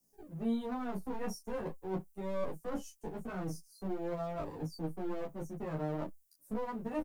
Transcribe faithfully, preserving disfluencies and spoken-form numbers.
Vi har två gäster och eh, först och främst så, så får jag presentera från direkt